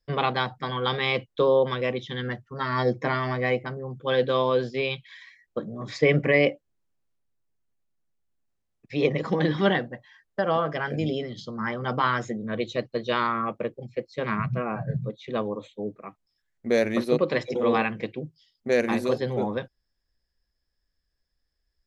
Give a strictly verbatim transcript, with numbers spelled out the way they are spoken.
Bradatta non la metto, magari ce ne metto un'altra, magari cambio un po' le dosi, poi non sempre viene come dovrebbe, però a grandi Ok. linee, insomma, hai una base di una ricetta già preconfezionata e poi ci lavoro sopra. Beh, il Questo potresti provare risotto, anche tu, beh, il fare cose risotto, nuove.